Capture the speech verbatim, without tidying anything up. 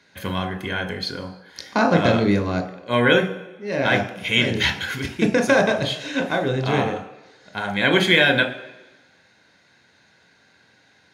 filmography either. So I like that uh, movie a lot. Oh, really? Yeah. I hated right. that movie so much. I really enjoyed uh, it. I mean, I wish we had enough.